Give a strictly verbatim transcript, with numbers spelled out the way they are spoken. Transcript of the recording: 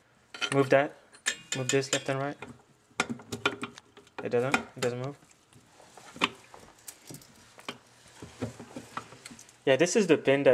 Move that. Move this left and right. It doesn't. It doesn't move. Yeah, this is the pin that